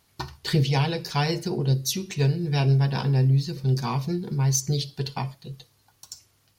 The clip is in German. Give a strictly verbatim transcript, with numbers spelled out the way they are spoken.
Triviale Kreise oder Zyklen werden bei der Analyse von Graphen meist nicht betrachtet.